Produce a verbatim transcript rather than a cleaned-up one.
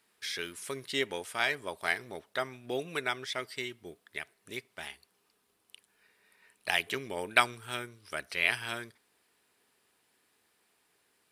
sự phân chia bộ phái vào khoảng một trăm bốn mươi năm sau khi buộc nhập Niết Bàn. Đại chúng bộ đông hơn và trẻ hơn